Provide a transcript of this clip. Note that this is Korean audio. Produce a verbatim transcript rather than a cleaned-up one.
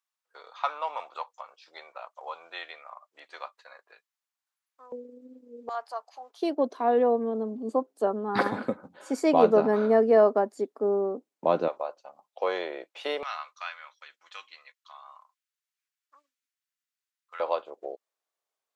그 한 놈은 무조건 죽인다. 원딜이나 미드 같은 애들. 음, 맞아. 궁 키고 달려오면은 무섭지 않아. 시식이도 맞아. 면역이어가지고. 맞아 맞아. 거의 피만 안 까이면 거의 무적이니까. 그래가지고